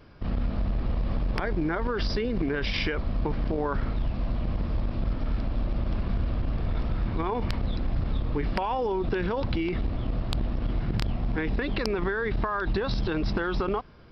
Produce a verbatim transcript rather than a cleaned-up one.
I've never seen this ship before. Well, we followed the Hilke. I think in the very far distance there's another.